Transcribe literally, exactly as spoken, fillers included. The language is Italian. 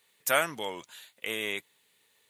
Turnbull e